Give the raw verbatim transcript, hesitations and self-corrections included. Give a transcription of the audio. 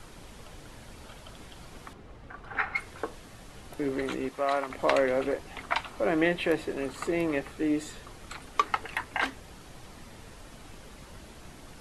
Moving the bottom part of it. What I'm interested in is seeing if these